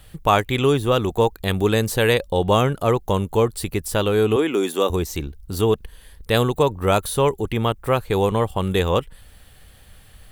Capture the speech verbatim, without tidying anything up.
পাৰ্টিলৈ যোৱা লোকক এম্বুলেন্সেৰে অবাৰ্ন আৰু কনকৰ্ড চিকিৎসালয়লৈ লৈ যোৱা হৈছিল, য'ত তেওঁলোকক ড্ৰাগছৰ অতিমাত্ৰা সেৱনৰ সন্দেহত